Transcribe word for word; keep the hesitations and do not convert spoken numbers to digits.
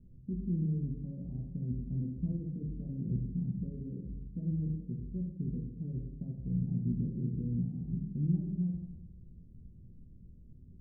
sixteen million color options, and the color shift setting is my favorite, setting it to shift through the color spectrum as you get your game on. And you might catch